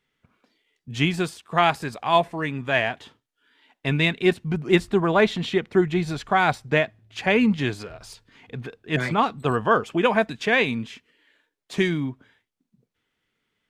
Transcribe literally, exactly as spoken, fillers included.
Jesus Christ is offering that, and then it's it's the relationship through Jesus Christ that changes us. It's right. Not the reverse. We don't have to change to